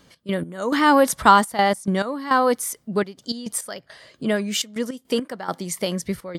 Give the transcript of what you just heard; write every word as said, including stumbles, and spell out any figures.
you know, know how it's processed, know how it's, what it eats. Like, you know, you should really think about these things before